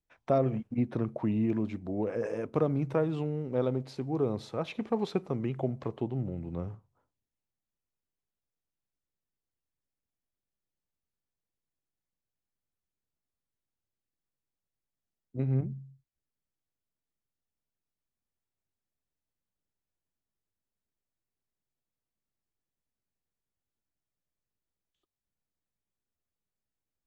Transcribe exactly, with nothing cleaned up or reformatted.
Tá ali, tranquilo, de boa. É, é, para mim traz um elemento de segurança. Acho que pra você também, como pra todo mundo, né? Uhum.